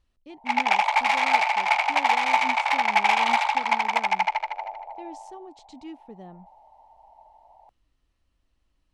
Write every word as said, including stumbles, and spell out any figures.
It must be delightful to feel well and strong while one's children are young. There is so much to do for them.